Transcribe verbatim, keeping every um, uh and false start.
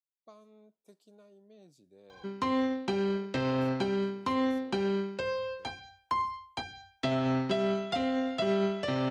般的なイメージで